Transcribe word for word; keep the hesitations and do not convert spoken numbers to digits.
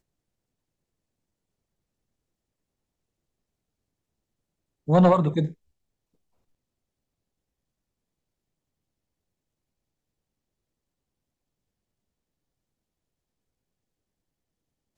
وانا برضو كده.